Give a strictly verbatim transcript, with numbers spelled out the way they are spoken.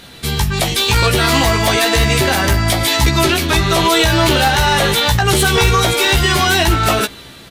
Y con amor voy a dedicar, y con respeto voy a nombrar a los amigos que llevo dentro.